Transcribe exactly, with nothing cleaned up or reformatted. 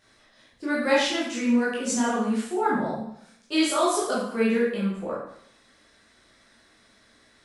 The regression of dream work is not only formal, it is also of greater import.